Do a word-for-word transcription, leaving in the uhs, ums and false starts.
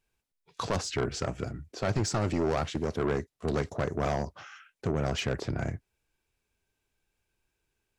clusters of them. So I think some of you will actually be able to re- relate quite well to what I'll share tonight.